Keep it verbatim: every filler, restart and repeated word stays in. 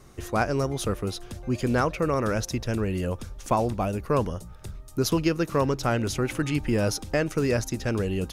A flat and level surface, we can now turn on our S T ten radio, followed by the chroma. This will give the chroma time to search for G P S and for the S T ten radio to